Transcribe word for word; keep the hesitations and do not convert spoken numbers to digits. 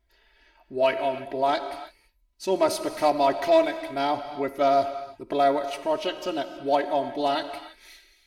White on black. It's almost become iconic now with uh, the Blair Witch Project, isn't it? White on black.